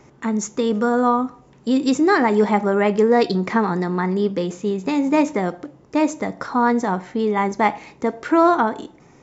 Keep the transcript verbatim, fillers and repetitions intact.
unstable lor it it's not like you have a regular income on a monthly basis that's that's the that's the cons of freelance but the pro of